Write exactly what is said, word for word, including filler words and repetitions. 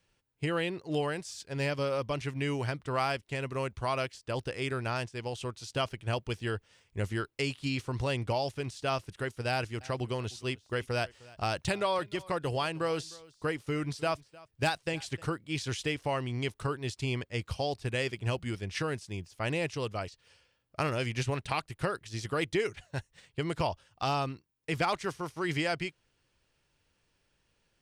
here in Lawrence, and they have a, a bunch of new hemp-derived cannabinoid products, Delta eight or nine. So they have all sorts of stuff. It can help with your, you know, if you're achy from playing golf and stuff, it's great for that. If you have trouble going to sleep, great for that. Uh, ten dollars gift card to Hawaiian Bros, great food and stuff. That thanks to Kurt Gieser State Farm. You can give Kurt and his team a call today. They can help you with insurance needs, financial advice. I don't know if you just want to talk to Kurt because he's a great dude. Give him a call. Um, a voucher for free V I P.